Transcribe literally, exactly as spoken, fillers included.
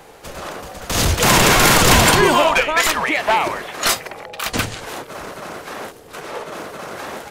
Reloading! Victory is ours!